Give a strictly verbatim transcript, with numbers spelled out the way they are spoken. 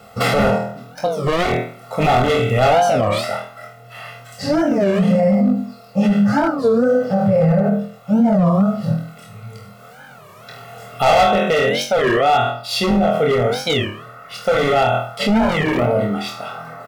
突然困難に出会わせました。Two Americans encountered a bear in a mountain. 慌てて一人は死んだふりをし、一人は木の上に登りました。